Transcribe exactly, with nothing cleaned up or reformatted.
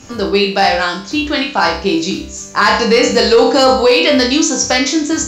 the weight by around three hundred twenty-five kilograms. Add to this the low curb weight and the new suspension system